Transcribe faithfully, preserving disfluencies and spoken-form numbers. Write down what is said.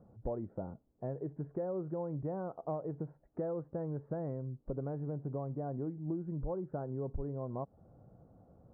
body fat. And if the scale is going down, uh, if the scale is staying the same, but the measurements are going down, you're losing body fat and you are putting on muscle.